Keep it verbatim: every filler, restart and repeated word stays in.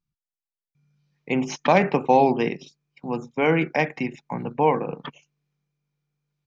In spite of all this, he was very active on the borders.